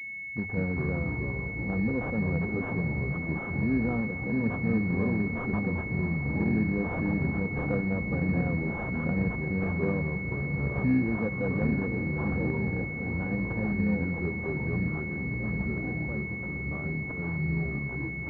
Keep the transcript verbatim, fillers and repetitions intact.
because uh, my middle son had it listening to this. He was on, if anyone's familiar with the Little League system, Little League World Series is what's starting up right now with San Antonio as well. He is at the younger age. He's at, he's at the nine, ten year olds.